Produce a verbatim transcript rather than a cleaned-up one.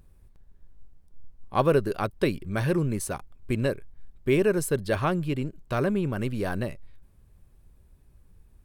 அவரது அத்தை மெஹர் உன் நிசா பின்னர் பேரரசர் ஜஹாங்கிரின் தலைமை மனைவியான.